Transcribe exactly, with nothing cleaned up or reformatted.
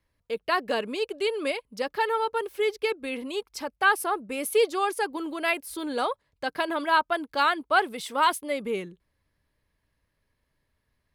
एकटा गर्मीक दिनमे जखन हम अपन फ्रिजकेँ बिढ़नीक छत्तासँ बेसी जोरसँ गुनगुनाइत सुनलहुँ तखन हमरा अपन कान पर विश्वास नहि भेल।